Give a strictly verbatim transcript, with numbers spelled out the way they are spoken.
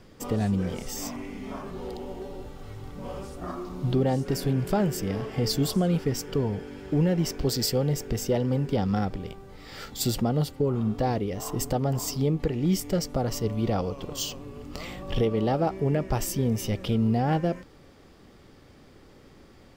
de la niñez. Durante su infancia, Jesús manifestó una disposición especialmente amable. Sus manos voluntarias estaban siempre listas para servir a otros. Revelaba una paciencia que nada